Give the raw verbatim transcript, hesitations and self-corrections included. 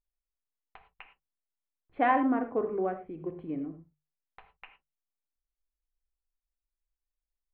Chal mar kor lwasi gotieno